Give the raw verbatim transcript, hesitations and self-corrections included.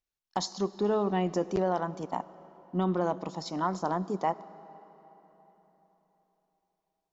Estructura organitzativa de l'entitat: nombre de professionals de l'entitat.